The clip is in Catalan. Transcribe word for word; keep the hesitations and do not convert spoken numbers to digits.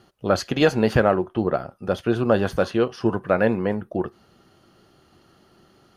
Les cries neixen a l'octubre, després d'una gestació sorprenentment curta.